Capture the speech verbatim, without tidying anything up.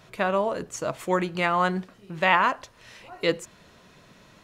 kettle. It's a forty gallon vat. It's